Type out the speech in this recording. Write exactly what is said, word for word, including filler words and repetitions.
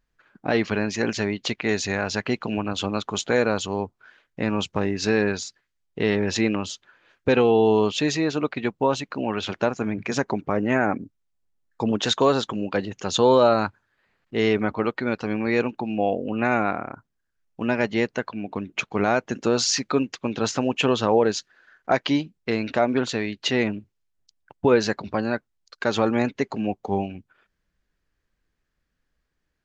A diferencia del ceviche que se hace aquí como en las zonas costeras o en los países eh, vecinos. Pero sí, sí, eso es lo que yo puedo así como resaltar también, que se acompaña con muchas cosas como galleta soda. Eh, me acuerdo que me- también me dieron como una, una galleta como con chocolate, entonces sí con- contrasta mucho los sabores. Aquí, en cambio, el ceviche pues se acompaña casualmente como con